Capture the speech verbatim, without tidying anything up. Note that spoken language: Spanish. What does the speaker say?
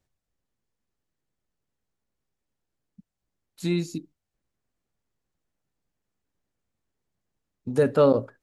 Sí, sí, de todo.